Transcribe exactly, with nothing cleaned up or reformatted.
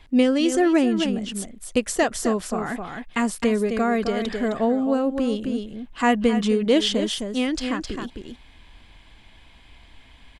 Millie's arrangements, except so far as they regarded her own well-being, had been judicious and happy.